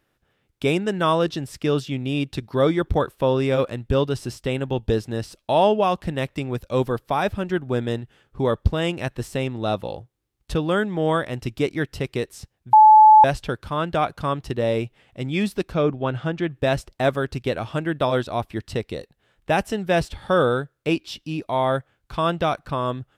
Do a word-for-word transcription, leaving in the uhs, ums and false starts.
Gain the knowledge and skills you need to grow your portfolio and build a sustainable business, all while connecting with over five hundred women who are playing at the same level. To learn more and to get your tickets, visit invest her con dot com today and use the code one hundred best ever to get one hundred dollars off your ticket. That's InvestHer, H E R, con dot com